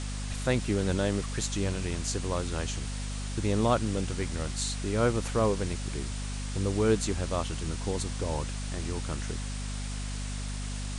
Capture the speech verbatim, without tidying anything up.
I thank you in the name of Christianity and civilization, for the enlightenment of ignorance, the overthrow of iniquity, and the words you have uttered in the cause of God and your country.